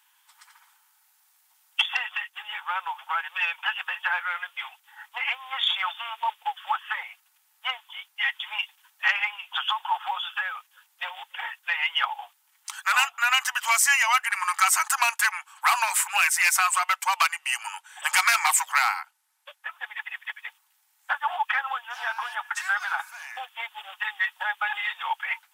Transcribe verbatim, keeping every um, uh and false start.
Sister, you need run of God, and Pessi Bezara review. The English, you won't go for say. Yet, me, and to so go for sale. They will pay the yo. Nana to be to say, you are getting Monoka Santamantum, run off from noise, yes, I'll have a twabani beamuno, and come in Mafra. That's all can when you are going to put it over. Who gave you the time by the open?